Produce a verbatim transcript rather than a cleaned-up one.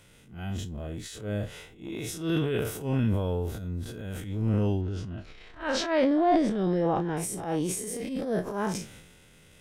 managing life. Uh, it's a little bit of fun involved, and uh, young and old, isn't it? That's right, the weather's normally a lot nicer than I used to, so people are glad